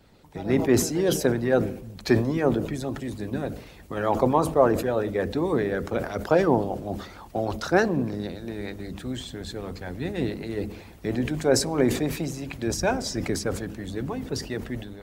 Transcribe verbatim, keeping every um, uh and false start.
Et l'épaissir, ça veut dire tenir de plus en plus de notes. Alors, on commence par les faire les gâteaux et après, après on, on, on traîne les, les, les touches sur le clavier. Et, et, et de toute façon, l'effet physique de ça, c'est que ça fait plus de bruit parce qu'il n'y a plus de...